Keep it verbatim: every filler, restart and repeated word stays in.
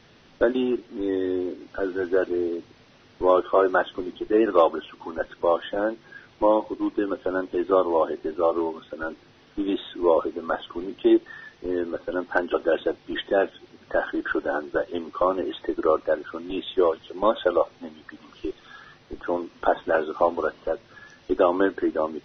ولی از نظر واحدهای مسکونی که غیر قابل سکونت باشند ما حدود مثلا هزار واحد هزار و مثلا دویست واحد مسکونی که مثلا پنجاه درصد بیشتر تخریب شدن و امکان استقرار درشون نیست یا که ما صلاح نمیبینیم که چون پس لرزه ها مرتب ادامه پیدا می